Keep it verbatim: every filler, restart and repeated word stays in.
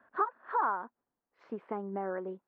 Ha ha! She sang merrily.